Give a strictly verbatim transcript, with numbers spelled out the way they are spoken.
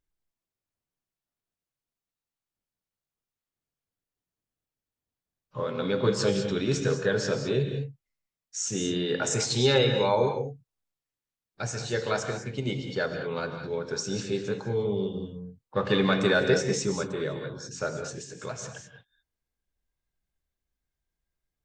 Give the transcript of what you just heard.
Ó, na minha condição de turista, eu quero saber se a cestinha é igual a cestinha clássica do piquenique, que abre de um lado e do outro, assim, feita com, com aquele material. Até esqueci o material, mas você sabe a cesta clássica.